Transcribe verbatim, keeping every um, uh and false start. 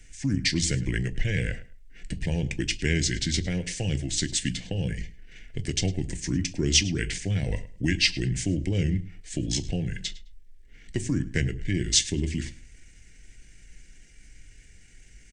fruit resembling a pear. The plant which bears it is about five or six feet high. At the top of the fruit grows a red flower, which, when full blown, falls upon it. The fruit then appears full of little